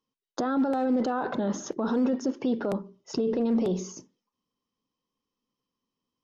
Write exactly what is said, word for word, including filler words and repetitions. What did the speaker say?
Down below in the darkness were hundreds of people, sleeping in peace.